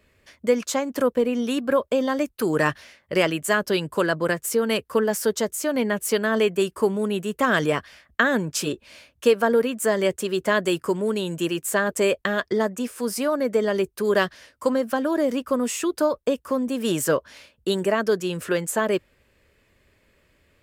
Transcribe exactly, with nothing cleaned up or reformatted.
del Centro per il Libro e la Lettura, realizzato in collaborazione con l'Associazione Nazionale dei Comuni d'Italia, A N C I, che valorizza le attività dei comuni indirizzate alla diffusione della lettura come valore riconosciuto e condiviso, in grado di influenzare